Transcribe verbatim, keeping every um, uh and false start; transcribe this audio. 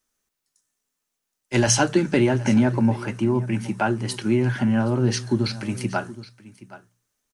El asalto imperial tenía como objetivo principal destruir el generador de escudos principal.